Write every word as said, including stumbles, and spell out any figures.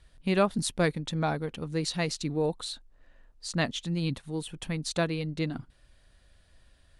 He had often spoken to Margaret of these hasty walks, snatched in the intervals between study and dinner.